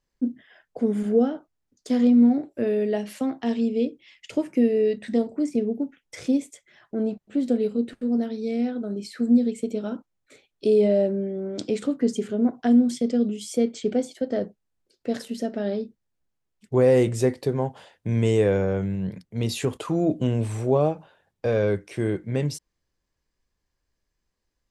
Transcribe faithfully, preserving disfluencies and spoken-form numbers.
qu'on voit carrément euh, la fin arriver. Je trouve que tout d'un coup, c'est beaucoup plus triste. On est plus dans les retours en arrière, dans les souvenirs, et cetera. Et, euh, et je trouve que c'est vraiment annonciateur du sept. Je sais pas si toi, t'as perçu ça pareil. Ouais, exactement. Mais, euh, mais surtout, on voit euh, que même